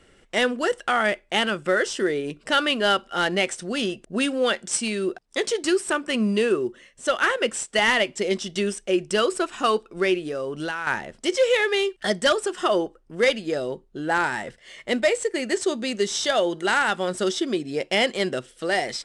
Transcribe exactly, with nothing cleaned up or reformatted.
And with our anniversary coming up uh, next week, we want to introduce something new. So I'm ecstatic to introduce A Dose of Hope Radio Live. Did you hear me? A Dose of Hope Radio Live. And basically this will be the show live on social media and in the flesh.